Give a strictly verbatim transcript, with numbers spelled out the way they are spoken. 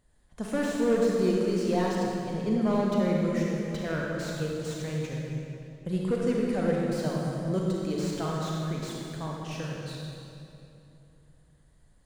The first words of the ecclesiastic, an involuntary motion of terror escaped the stranger, but he quickly recovered himself and looked at the astonished priest with calm assurance.